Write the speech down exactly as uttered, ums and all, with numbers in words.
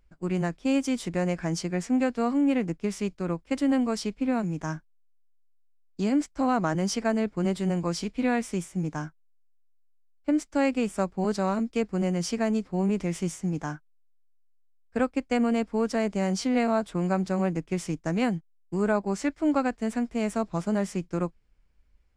우리나 케이지 주변에 간식을 숨겨두어 흥미를 느낄 수 있도록 해주는 것이 필요합니다. 이 햄스터와 많은 시간을 보내주는 것이 필요할 수 있습니다. 햄스터에게 있어 보호자와 함께 보내는 시간이 도움이 될 수 있습니다. 그렇기 때문에 보호자에 대한 신뢰와 좋은 감정을 느낄 수 있다면 우울하고 슬픔과 같은 상태에서 벗어날 수 있도록